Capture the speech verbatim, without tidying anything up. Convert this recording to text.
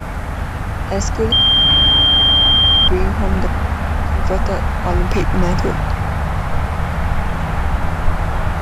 Escalade bring home the coveted Olympic medal.